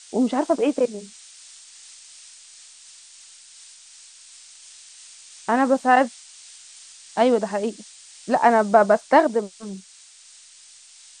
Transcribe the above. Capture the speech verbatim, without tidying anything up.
ومش عارفه بايه تاني. انا بساعد. ايوه ده حقيقي. لا انا ب- بستخدم